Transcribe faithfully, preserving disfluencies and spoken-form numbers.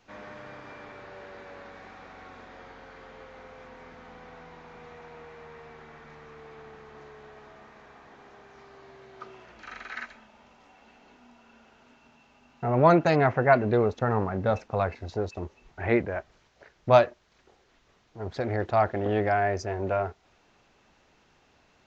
Now, the one thing I forgot to do was turn on my dust collection system. I hate that. But I'm sitting here talking to you guys, and uh,